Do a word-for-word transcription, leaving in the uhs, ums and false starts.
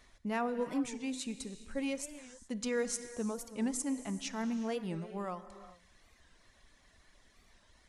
Now I will introduce you to the prettiest, the dearest, the most innocent and charming lady in the world.